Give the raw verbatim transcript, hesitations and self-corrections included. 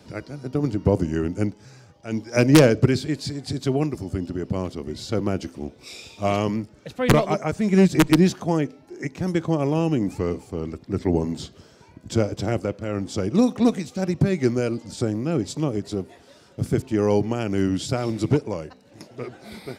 I, I don't want to bother you, and and and, and yeah, but it's it's it's it's a wonderful thing to be a part of. It's so magical. Um, it's probably but not I, I think it is it, it is quite. It can be quite alarming for for little ones to to have their parents say, "Look, look, it's Daddy Pig," and they're saying, "No, it's not. It's a a fifty-year-old man who sounds a bit like." But, but